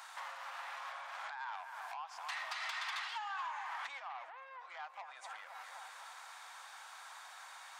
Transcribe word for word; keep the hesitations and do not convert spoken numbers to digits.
Wow, awesome. P R. P R, woo, yeah, that probably is for you.